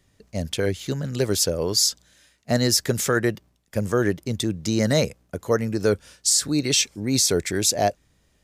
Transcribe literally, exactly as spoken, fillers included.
enter human liver cells and is converted converted into D N A, according to the Swedish researchers at